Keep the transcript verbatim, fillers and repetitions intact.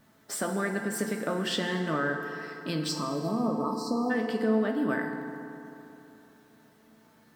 somewhere in the Pacific Ocean or in China or Russia. It could go anywhere.